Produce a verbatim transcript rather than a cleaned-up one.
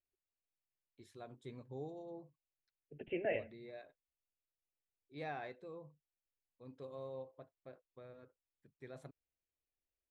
Islam Ching Ho. Itu Cina ya? Oh dia, ya itu untuk pet, pet, pet- petilasan